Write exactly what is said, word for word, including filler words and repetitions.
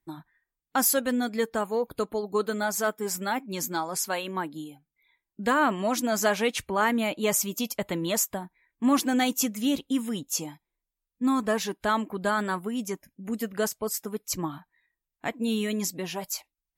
неприятно. Особенно для того, кто полгода назад и знать не знал о своей магии. Да, можно зажечь пламя и осветить это место, можно найти дверь и выйти. Но даже там, куда она выйдет, будет господствовать тьма. От нее не сбежать.